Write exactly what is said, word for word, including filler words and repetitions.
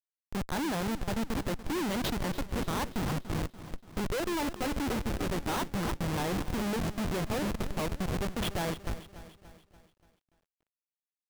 Zum anderen haben sich bei vielen Menschenrechte Piraten entdeckt. Und irgendwann konnten sie sich ihre Daten nicht mehr leisten und mussten ihr Haus verkaufen oder versteigern.